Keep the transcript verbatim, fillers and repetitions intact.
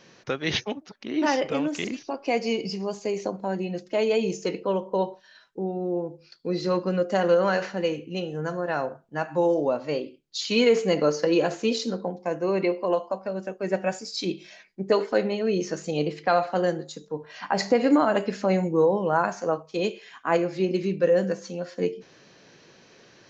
Também junto, que isso, Cara, eu então, não que sei isso? qual que é de, de vocês São Paulinos, porque aí é isso, ele colocou o, o jogo no telão, aí eu falei, lindo, na moral, na boa, véi, tira esse negócio aí, assiste no computador e eu coloco qualquer outra coisa para assistir. Então foi meio isso, assim, ele ficava falando, tipo, acho que teve uma hora que foi um gol lá, sei lá o quê, aí eu vi ele vibrando assim, eu falei,